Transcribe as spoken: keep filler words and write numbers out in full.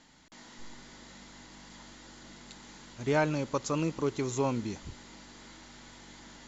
реальные пацаны против зомби